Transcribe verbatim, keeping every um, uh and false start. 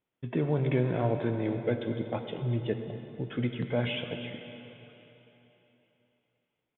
Tewongun a ordonné au bateau de partir immédiatement ou tout l'équipage serait tué.